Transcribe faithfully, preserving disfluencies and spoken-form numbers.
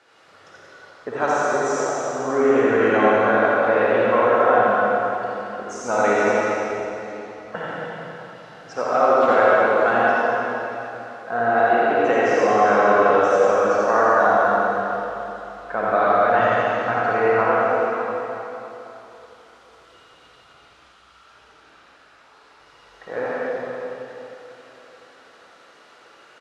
It has it's really, really long uh, import and it's not easy. So I will try a couple times. Uh, it, it takes long, I will just stop this part and come back when I actually have it. Okay.